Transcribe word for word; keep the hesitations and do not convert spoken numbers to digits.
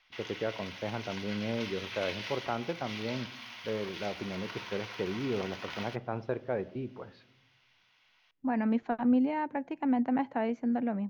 que te aconsejan también ellos. O sea, es importante también eh, la opinión de tus seres queridos, las personas que están cerca de ti, pues. Bueno, mi familia prácticamente me está diciendo lo mismo.